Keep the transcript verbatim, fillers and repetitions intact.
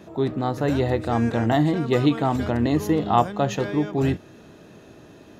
को इतना सा यह काम करना है, यही काम करने से आपका शत्रु पूरी